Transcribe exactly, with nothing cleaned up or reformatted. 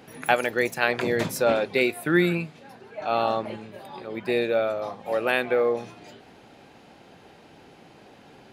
having a great time here. It's uh, day three. Um, you know, we did uh, Orlando,